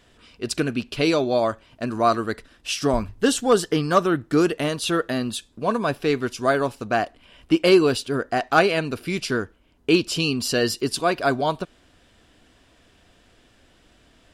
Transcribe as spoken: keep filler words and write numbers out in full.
It's going to be K O R and Roderick Strong. This was another good answer and one of my favorites right off the bat. The A-lister at I Am The Future eighteen says, it's like I want them